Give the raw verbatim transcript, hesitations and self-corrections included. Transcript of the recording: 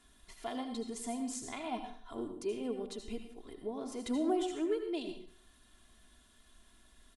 Fell into the same snare. Oh dear, what a pitfall it was. It almost ruined me.